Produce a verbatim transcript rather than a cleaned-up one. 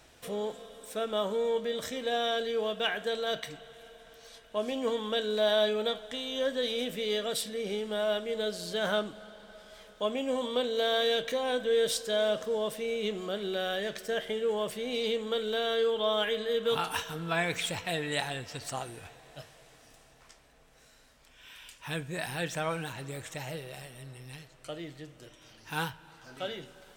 فمه بالخلال وبعد الأكل، ومنهم من لا ينقي يديه في غسلهما من الزهم، ومنهم من لا يكاد يستاك، وفيهم من لا يكتحل، وفيهم من لا يراعي الإبط. ما يكتحل يعني تتصلح؟ هل هل ترون أحد يكتحل عند الناس؟ قليل جدا. ها؟ قليل.